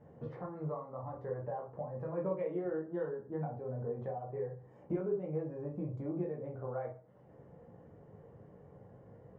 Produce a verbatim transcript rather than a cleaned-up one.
turns on the hunter at that point. And like, okay, you're you're you're not doing a great job here. The other thing is, is if you do get it incorrect,